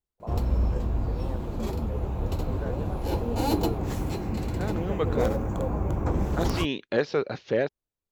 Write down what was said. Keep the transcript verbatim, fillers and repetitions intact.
Caramba, cara. Assim, essa a festa